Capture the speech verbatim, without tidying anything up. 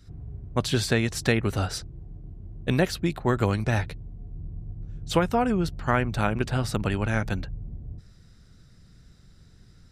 Let's just say it stayed with us. And next week we're going back. So I thought it was prime time to tell somebody what happened.